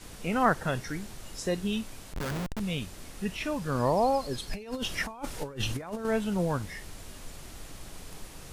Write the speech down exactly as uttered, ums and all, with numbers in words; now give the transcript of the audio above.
"In our country," said he, turning to me, "the children are all as pale as chalk or as yaller as an orange."